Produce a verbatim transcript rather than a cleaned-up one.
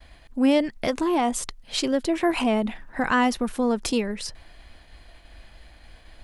When, at last, she lifted her head, her eyes were full of tears.